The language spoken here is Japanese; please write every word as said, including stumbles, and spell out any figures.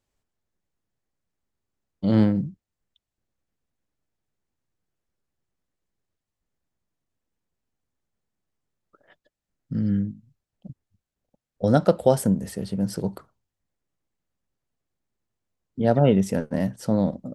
うん。うん。お腹壊すんですよ、自分すごく。やばいですよね。その、